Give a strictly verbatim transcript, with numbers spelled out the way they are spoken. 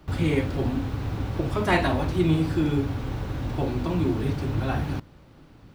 โอเคผมผมเข้าใจแต่ว่าที่นี้คือผมต้องอยู่ได้ถึงเมื่อไหร่ครับ